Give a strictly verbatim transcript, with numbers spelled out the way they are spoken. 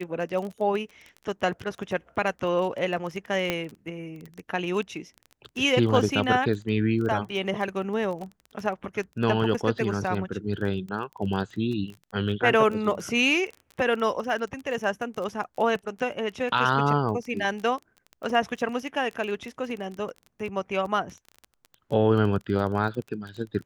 fuera ya un hobby total, pero escuchar para todo eh, la música de, de, de Kali Uchis. Y de Sí, marica, cocinar porque es mi vibra. también es algo nuevo. O sea, porque No, tampoco yo es que te cocino gustaba siempre, mucho. mi reina. ¿Cómo así? A mí me encanta Pero no, cocinar. sí, pero no, o sea, no te interesabas tanto. O sea, o de pronto el hecho de que escuchar Ah, ok. cocinando, o sea, escuchar música de Kali Uchis cocinando te motiva más. Hoy me motiva más porque me hace sentir